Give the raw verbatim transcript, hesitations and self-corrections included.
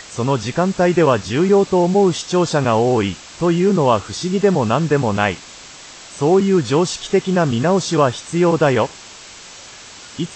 その時間帯では重要と思う視聴者が多い、というのは不思議でも何でもない。そういう常識的な見直しは必要だよ。